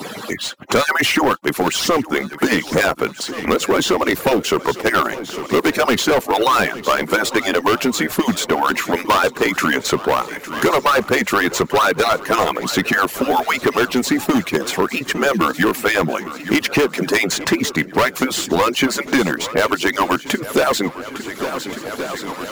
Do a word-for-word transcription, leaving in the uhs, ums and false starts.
Time is short before something big happens. And that's why so many folks are preparing. They're becoming self-reliant by investing in emergency food storage from Buy Patriot Supply. Go to buy patriot supply dot com and secure four-week emergency food kits for each member of your family. Each kit contains tasty breakfasts, lunches, and dinners, averaging over two thousand